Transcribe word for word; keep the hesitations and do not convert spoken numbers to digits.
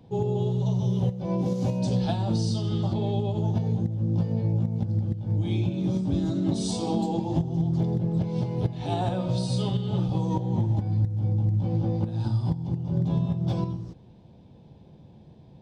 To have some hope, we've been sold. Have some hope now.